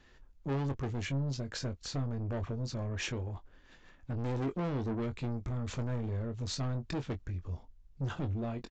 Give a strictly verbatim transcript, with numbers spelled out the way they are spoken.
All the provisions, except some in bottles, are ashore, and nearly all the working paraphernalia of the scientific people. No light